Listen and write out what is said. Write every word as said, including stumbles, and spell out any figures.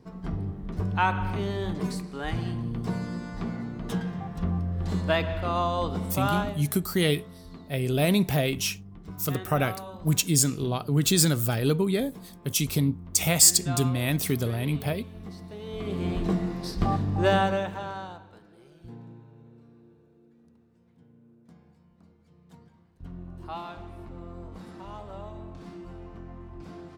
I can explain. They call the thinking you could create a landing page for the product which isn't li- which isn't available yet, but you can test demand through the landing page. That are happening. Heart full of hollow.